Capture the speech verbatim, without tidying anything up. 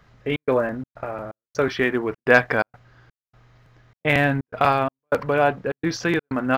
England, uh, associated with Decca, and uh, but, but I, I do see them enough